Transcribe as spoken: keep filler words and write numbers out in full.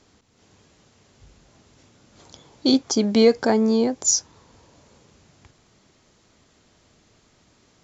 и тебе конец